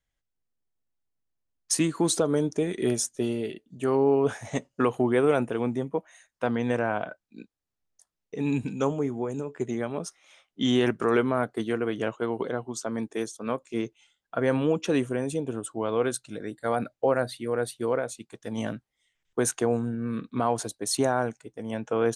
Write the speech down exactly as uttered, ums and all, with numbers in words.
Sí, justamente, este, yo lo jugué durante algún tiempo, también era n- no muy bueno, que digamos, y el problema que yo le veía al juego era justamente esto, ¿no? Que había mucha diferencia entre los jugadores que le dedicaban horas y horas y horas y que tenían, pues, que un mouse especial, que tenían todo